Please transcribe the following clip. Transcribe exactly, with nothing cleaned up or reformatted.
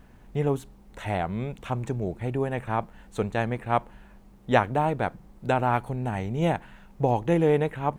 นี่เราแถมทำจมูกให้ด้วยนะครับสนใจไหมครับอยากได้แบบดาราคนไหนเนี่ยบอกได้เลยนะครับ